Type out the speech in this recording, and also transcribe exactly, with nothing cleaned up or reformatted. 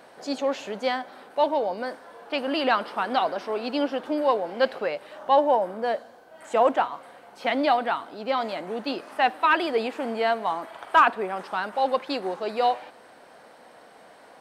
击球时间，包括我们这个力量传导的时候，一定是通过我们的腿，包括我们的脚掌、前脚掌一定要粘住地，在发力的一瞬间往大腿上传，包括屁股和腰。